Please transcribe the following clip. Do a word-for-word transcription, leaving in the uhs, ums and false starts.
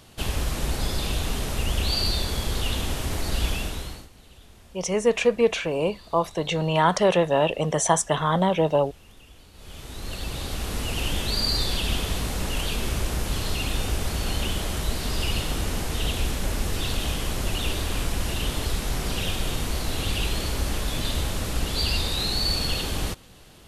It is a tributary of the Juniata River in the Susquehanna River.